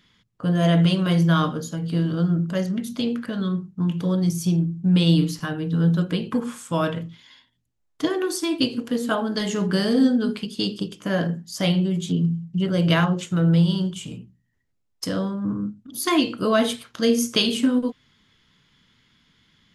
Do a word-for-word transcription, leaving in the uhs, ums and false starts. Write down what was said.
quando eu era bem mais nova, só que eu, eu não- faz muito tempo que eu não, não tô nesse meio, sabe? Então eu tô bem por fora. Então eu não sei o que que o pessoal anda jogando, o que que, que que tá saindo de, de legal ultimamente. Então, não sei, eu acho que o PlayStation